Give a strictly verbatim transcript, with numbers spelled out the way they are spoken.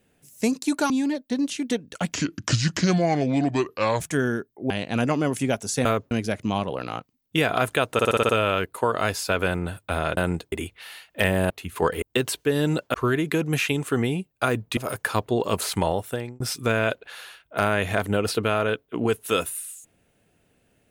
think you got unit, didn't you? Did I? Because you came on a little bit after, and I don't remember if you got the same uh, exact model or not. Yeah, I've got the, the Core i seven uh, and eighty and T four eighty. It's been a pretty good machine for me. I do have a couple of small things that I have noticed about it with the